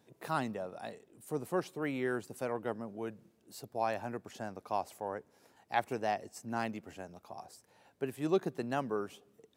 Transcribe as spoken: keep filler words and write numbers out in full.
Kind of. I, for the first three years, the federal government would supply one hundred percent of the cost for it. After that, it's ninety percent of the cost. But if you look at the numbers,